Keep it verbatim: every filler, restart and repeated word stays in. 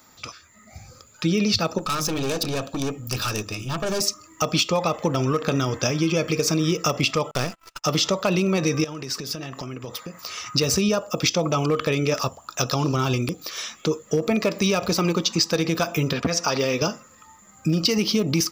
तो ये लिस्ट आपको कहाँ से मिलेगा, चलिए आपको ये दिखा देते हैं। यहाँ पर गाइस अप स्टॉक आपको डाउनलोड करना होता है। ये जो एप्लीकेशन है ये अप स्टॉक का है। अप स्टॉक का लिंक मैं दे दिया हूँ डिस्क्रिप्शन एंड कमेंट बॉक्स पे। जैसे ही आप अप स्टॉक डाउनलोड करेंगे, आप अकाउंट बना लेंगे, तो ओपन करते ही आपके सामने कुछ इस तरीके का इंटरफेस आ जाएगा। नीचे देखिए डिस्क